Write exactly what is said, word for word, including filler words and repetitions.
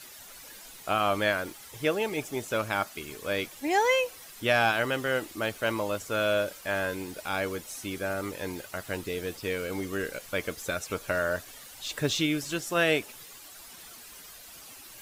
Oh, man. Helium makes me so happy. Like, really? Yeah, I remember my friend Melissa and I would see them, and our friend David, too, and we were, like, obsessed with her. Because she was just, like...